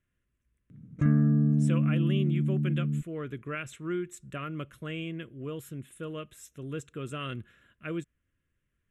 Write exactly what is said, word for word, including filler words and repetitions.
So, Eileen, you've opened up for the Grassroots, Don McLean, Wilson Phillips, the list goes on. I was